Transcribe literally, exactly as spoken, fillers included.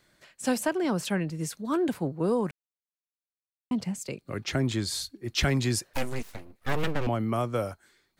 So suddenly I was thrown into this wonderful world. Fantastic. It changes, it changes everything. I remember my mother